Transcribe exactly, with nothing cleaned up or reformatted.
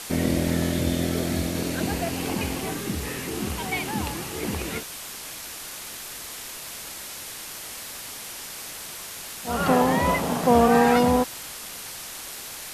Foto, foto.